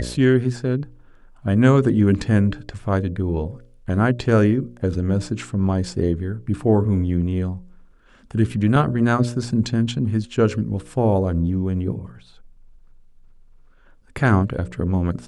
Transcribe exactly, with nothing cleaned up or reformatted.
"Monsieur," he said, "I know that you intend to fight a duel, and I tell you, as a message from my Savior, before whom you kneel, that if you do not renounce this intention, his judgment will fall on you and yours." The Count, after a moment,